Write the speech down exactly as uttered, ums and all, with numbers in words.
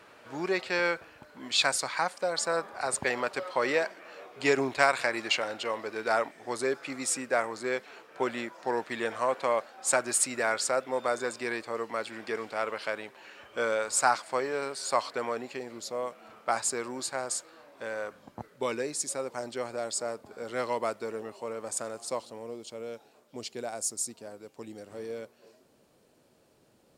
بوره که شصت و هفت درصد از قیمت پایه گرونتر خریدش رو انجام بده. در حوزه پی وی سی، در حوزه پلی پروپیلن ها تا صد و سی درصد ما بعضی از گریت ها رو مجبوریم گرونتر بخریم. سقف های ساختمانی که این روزها بحث روز هست بالای سیصد و پنجاه درصد رقابت داره میخوره و صنعت ساختمان رو دچار مشکل اساسی کرده. پلیمرهای